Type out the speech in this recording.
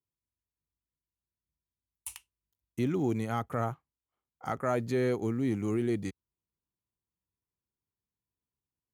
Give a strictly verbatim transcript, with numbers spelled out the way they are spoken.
Ìlú wo ni Accra? Accra jẹ́ olú ìlú orílẹ̀-èdè